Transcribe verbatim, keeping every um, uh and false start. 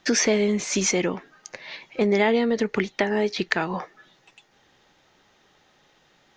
Su sede en Cicero, en el área metropolitana de Chicago.